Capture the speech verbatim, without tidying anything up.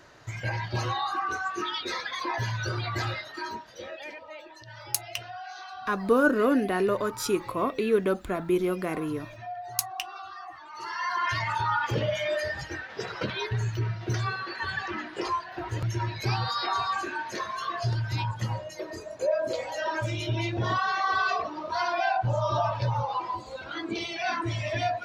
Aboro ndalo ochiko iyudo prabiriyo gariyo.